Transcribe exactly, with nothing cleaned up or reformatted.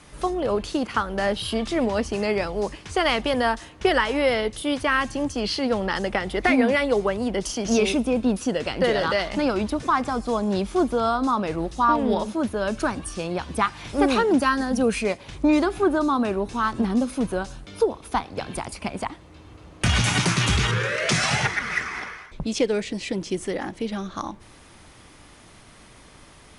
风流倜傥的徐志摩型的人物，现在也变得越来越居家经济适用男的感觉，但仍然有文艺的气息，也是接地气的感觉了。对对对。那有一句话叫做“你负责貌美如花，嗯、我负责赚钱养家”。在他们家呢，就是女的负责貌美如花，男的负责做饭养家。去看一下。 一切都是顺顺其自然，非常好。